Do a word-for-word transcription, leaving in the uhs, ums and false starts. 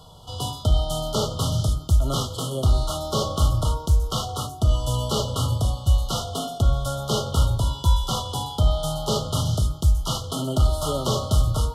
I know you can hear me. I know you can feel me.